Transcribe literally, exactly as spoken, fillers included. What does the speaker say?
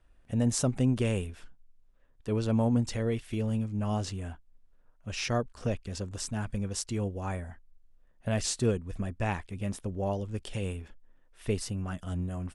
And then something gave. There was a momentary feeling of nausea, a sharp click as of the snapping of a steel wire, and I stood with my back against the wall of the cave, facing my unknown